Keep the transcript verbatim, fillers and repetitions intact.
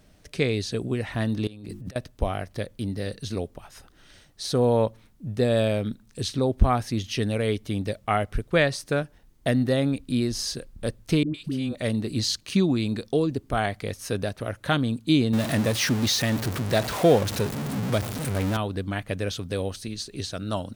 case, uh, we're handling that part uh, in the slow path. So the slow path is generating the A R P request, uh, and then is uh, taking and is queuing all the packets uh, that are coming in and that should be sent to that host. But right now the M A C address of the host is, is unknown.